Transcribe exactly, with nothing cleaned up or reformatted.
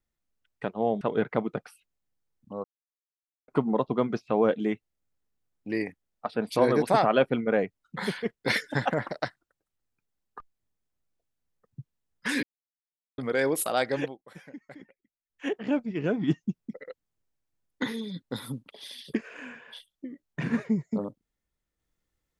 كان هو مسوق يركبوا تاكسي. اه. ركب مراته جنب السواق ليه؟ ليه؟ عشان عشان السواق ما يبصش هتدفع. عليها في المرايه. المرايه بص عليها جنبه. غبي غبي. آه.